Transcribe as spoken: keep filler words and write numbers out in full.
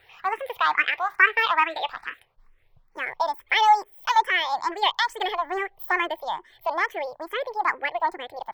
or listen to subscribe on Apple, Spotify, or wherever you get your podcast. Now, it is finally summertime, and we are actually going to have a real summer this year. So naturally, we started thinking about what we're going to wear to meet a